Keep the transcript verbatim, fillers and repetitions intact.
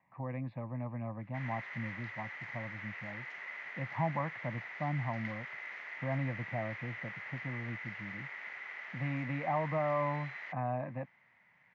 recordings over and over and over again, watch the movies, watch the television shows. It's homework, but it's fun homework for any of the characters, but particularly for Judy. The the elbow uh, that